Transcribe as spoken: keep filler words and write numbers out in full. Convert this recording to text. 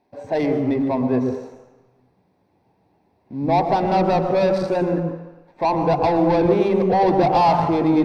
saved me from this. Not another person from the awwaleen or the akhirin